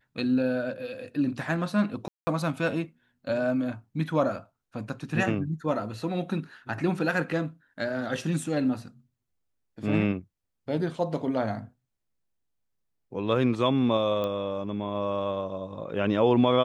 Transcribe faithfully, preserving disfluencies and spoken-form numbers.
ال- آه، الامتحان مثلا الكورة مثلا فيها ايه، آه، مية ورقه، فانت بتترعب من امم. مية ورقه، بس هم ممكن هتلاقيهم في الاخر كام، آه، عشرين سؤال مثلا. فاهم؟ امم. فهي دي الخضه كلها يعني. والله نظام، آه، انا ما يعني اول مره